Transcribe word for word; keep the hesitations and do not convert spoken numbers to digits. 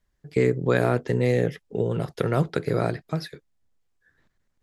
que pueda tener un astronauta que va al espacio.